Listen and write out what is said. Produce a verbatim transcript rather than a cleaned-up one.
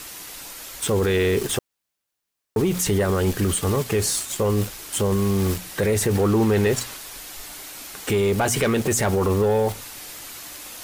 sobre, sobre COVID se llama incluso, ¿no? Que es, son, son trece volúmenes que básicamente se abordó